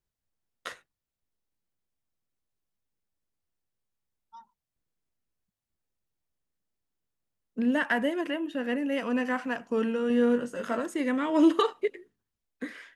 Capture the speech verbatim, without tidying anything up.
لا دايما تلاقيهم مشغلين اللي هي ونجحنا كله يرقص. خلاص يا جماعة والله.